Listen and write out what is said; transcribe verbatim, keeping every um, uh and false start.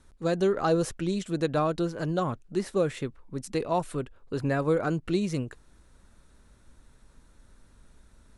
Whether I was pleased with the daughters or not, this worship which they offered was never unpleasing.